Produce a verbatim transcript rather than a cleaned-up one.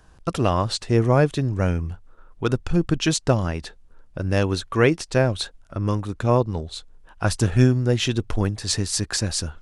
At last he arrived in Rome, where the Pope had just died, and there was great doubt among the cardinals as to whom they should appoint as his successor.